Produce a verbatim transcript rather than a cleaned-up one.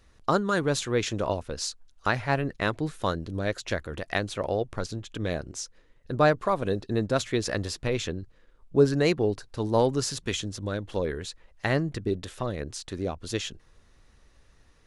On my restoration to office, I had an ample fund in my exchequer to answer all present demands, and by a provident and industrious anticipation, was enabled to lull the suspicions of my employers and to bid defiance to the opposition.